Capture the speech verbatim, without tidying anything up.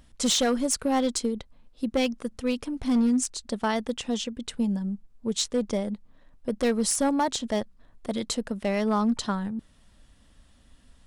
To show his gratitude, he begged the three companions to divide the treasure between them, which they did, but there was so much of it that it took a very long time.